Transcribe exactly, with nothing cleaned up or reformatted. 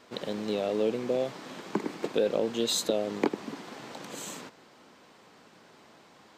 and the uh, loading bar, but I'll just um,